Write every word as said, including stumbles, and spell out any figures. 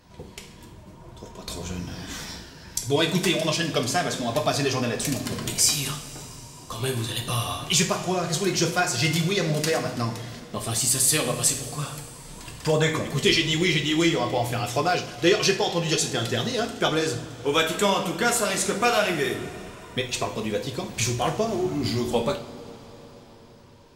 Trouve pas trop jeune. Bon, écoutez, on enchaîne comme ça parce qu'on va pas passer des journées là-dessus non plus. Mais sire, quand même, vous allez pas... Et je vais pas quoi? Qu'est-ce que vous voulez que je fasse? J'ai dit oui à mon père maintenant. Enfin, si ça se sert, on va passer pour quoi? Pour des cons. Écoutez, j'ai dit oui, j'ai dit oui, on va pas en faire un fromage. D'ailleurs, j'ai pas entendu dire que c'était interdit, hein, Père Blaise. Au Vatican, en tout cas, ça risque pas d'arriver. Mais je parle pas du Vatican, puis je vous parle pas. Je crois pas que...